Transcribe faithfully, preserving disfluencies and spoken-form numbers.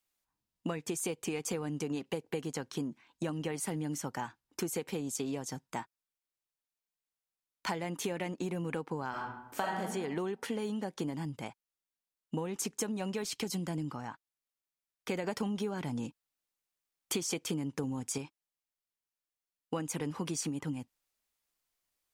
멀티세트의 재원 등이 빽빽이 적힌 연결 설명서가 두세 페이지 이어졌다. 팔란티어란 이름으로 보아 판타지 롤플레잉 같기는 한데 뭘 직접 연결시켜준다는 거야. 게다가 동기화라니. 티씨티는 또 뭐지? 원철은 호기심이 동했다.